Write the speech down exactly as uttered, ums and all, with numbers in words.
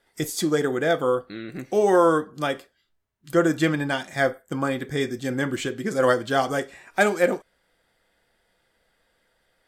it's too late or whatever. Mm-hmm. Or like go to the gym and not have the money to pay the gym membership because I don't have a job. Like I don't, I don't.